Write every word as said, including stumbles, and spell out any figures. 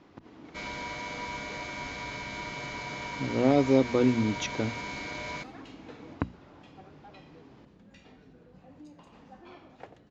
Раза больничка.